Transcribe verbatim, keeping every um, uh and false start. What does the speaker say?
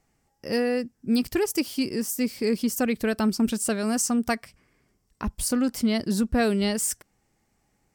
niektóre z tych, z tych historii, które tam są przedstawione, są tak absolutnie, zupełnie sk-